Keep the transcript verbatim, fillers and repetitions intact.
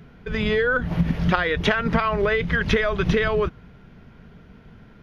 of the year, tie a ten pound Laker tail to tail with